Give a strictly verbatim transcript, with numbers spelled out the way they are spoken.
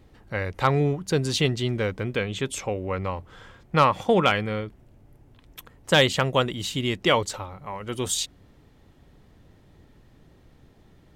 呃贪污、政治现金的等等一些丑闻哦。那后来呢，在相关的一系列调查哦，叫做